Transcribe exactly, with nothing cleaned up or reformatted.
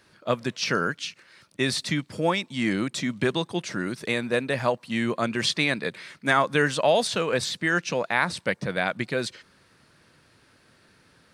of the church is to point you to biblical truth and then to help you understand it. Now, there's also a spiritual aspect to that, because